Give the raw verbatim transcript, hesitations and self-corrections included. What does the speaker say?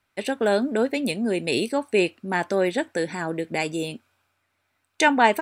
rất lớn đối với những người Mỹ gốc Việt mà tôi rất tự hào được đại diện. Trong bài